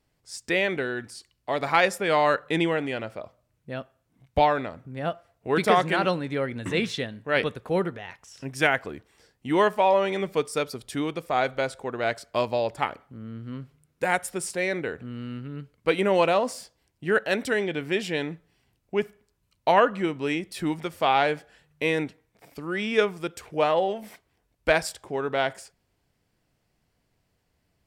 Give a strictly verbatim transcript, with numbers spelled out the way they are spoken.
standards are the highest they are anywhere in the N F L. Yep. Bar none. Yep. We're because talking not only the organization, right. but the quarterbacks. Exactly. You are following in the footsteps of two of the five best quarterbacks of all time. Mm-hmm. That's the standard. Mm-hmm. But you know what else? You're entering a division with arguably two of the five and three of the twelve best quarterbacks